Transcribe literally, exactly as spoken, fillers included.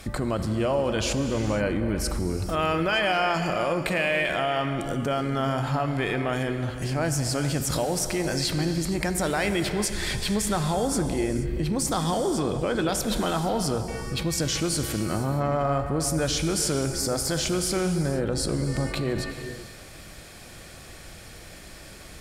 gekümmert. Yo, der Schulgang war ja übelst cool. Ähm, naja, okay, ähm, dann äh, haben wir immerhin... Ich weiß nicht, soll ich jetzt rausgehen? Also ich meine, wir sind hier ganz alleine. Ich muss, ich muss nach Hause gehen. Ich muss nach Hause. Leute, lasst mich mal nach Hause. Ich muss den Schlüssel finden. Ah, wo ist denn der Schlüssel? Ist das der Schlüssel? Nee, das ist irgendein Paket.